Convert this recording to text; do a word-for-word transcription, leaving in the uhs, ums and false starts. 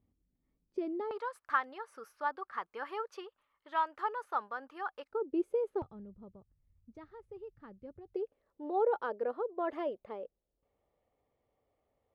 ଚେନ୍ନାଇର ସ୍ଥାନୀୟ ସୁସ୍ୱାଦୁ ଖାଦ୍ୟ ହେଉଛି ରନ୍ଧନ ସମ୍ବନ୍ଧୀୟ ଏକ ବିଶେଷ ଅନୁଭବ, ଯାହା ସେହି ଖାଦ୍ୟ ପ୍ରତି ମୋର ଆଗ୍ରହ ବଢ଼ାଇଥାଏ।